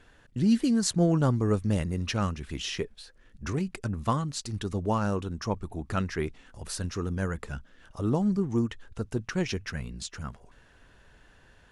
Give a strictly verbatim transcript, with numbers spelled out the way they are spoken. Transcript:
Leaving a small number of men in charge of his ships, Drake advanced into the wild and tropical country of Central America along the route that the treasure trains travel.